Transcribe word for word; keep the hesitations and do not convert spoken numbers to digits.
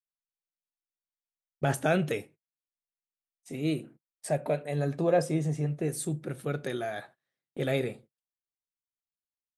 Bastante, sí. O sea, cua- en la altura sí se siente súper fuerte la, el aire.